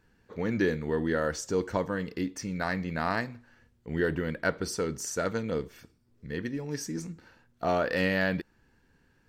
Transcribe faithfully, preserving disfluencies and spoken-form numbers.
Gwyndon, where we are still covering eighteen ninety-nine, and we are doing episode seven of maybe the only season. Uh, and